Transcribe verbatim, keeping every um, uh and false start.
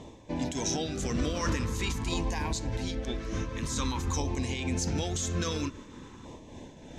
into a home for more than fifteen thousand people and some of Copenhagen's most known